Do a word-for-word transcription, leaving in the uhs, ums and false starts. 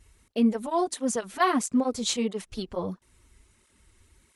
In the vault was a vast multitude of people.